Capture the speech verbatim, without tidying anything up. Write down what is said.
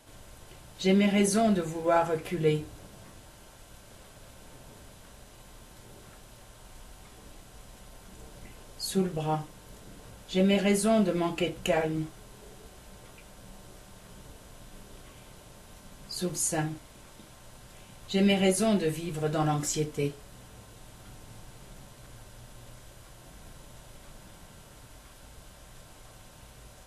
J'ai mes raisons de vouloir reculer. Sous le bras. J'ai mes raisons de manquer de calme. Sous le sein. J'ai mes raisons de vivre dans l'anxiété.